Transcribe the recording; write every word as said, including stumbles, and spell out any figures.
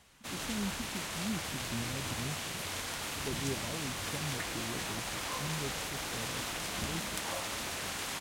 The scientific use of the imagination that we have always somewhat delivered, somewhat put that as basis.